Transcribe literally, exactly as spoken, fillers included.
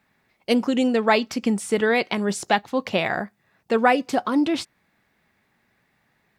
including the right to considerate and respectful care, the right to understand